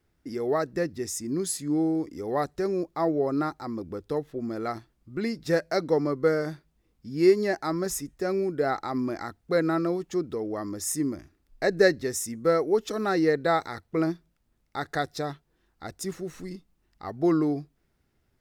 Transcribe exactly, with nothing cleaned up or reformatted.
yewoade dzesi nu siwo yewoate ŋu awɔ na amegbetɔƒome la. Bli dze egɔme be ye nye ame si te ŋu ɖea ame akpe nanewo tso dɔwuame si me. Ede dzesi be wotsɔna ye ɖa akplẽ, akatsa, ati ƒuƒui, abolo,